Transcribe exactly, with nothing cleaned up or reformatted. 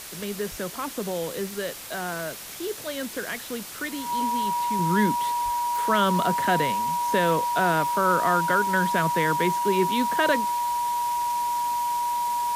made this so possible is that uh, tea plants are actually pretty easy to root from a cutting. So uh, for our gardeners out there, basically if you cut a